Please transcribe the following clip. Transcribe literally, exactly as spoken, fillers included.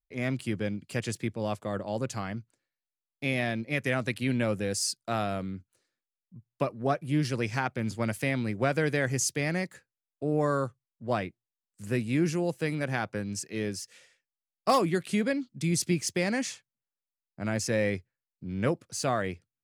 Am Cuban catches people off guard all the time. And Anthony, I don't think you know this, um, but what usually happens when a family, whether they're Hispanic or white, the usual thing that happens is, oh, you're Cuban? Do you speak Spanish? And I say, nope, sorry.